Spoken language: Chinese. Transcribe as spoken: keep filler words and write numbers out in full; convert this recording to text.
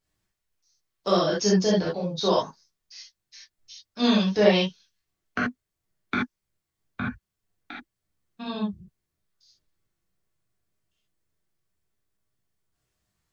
呃真正的工作。嗯，对，嗯。